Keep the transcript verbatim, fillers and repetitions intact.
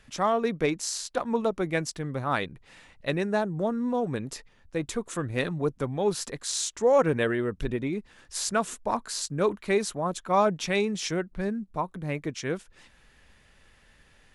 Charlie Bates stumbled up against him behind, and in that one moment they took from him, with the most extraordinary rapidity, snuff-box, note-case, watch-guard, chain, shirt-pin, pocket-handkerchief,